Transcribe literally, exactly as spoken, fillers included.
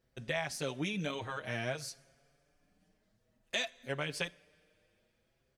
Hadassah, we know her as, eh, everybody say,